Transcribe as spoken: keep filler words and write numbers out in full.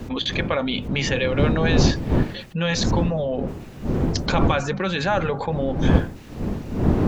que para mí mi cerebro no es, no es como capaz de procesarlo, como